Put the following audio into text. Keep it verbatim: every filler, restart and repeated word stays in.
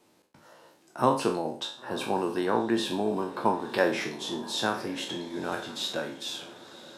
Altamont has one of the oldest Mormon congregations in the southeastern United States.